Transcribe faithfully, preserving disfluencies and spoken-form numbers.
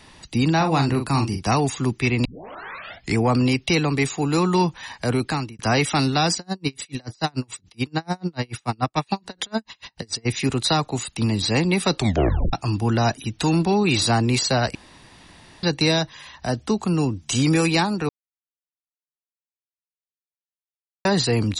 Dina ho an'ireo kandida ho filoham-pirenena. Eo amin'ny telo amby folo eo aloha ireo kandida efa nilaza ny filatsahana ho fidina na efa napafantatra izay firotsahako ho fidina izay nefa tombo mbola hitombo izany isa dia tokony ho dimy eo ihany ireo izay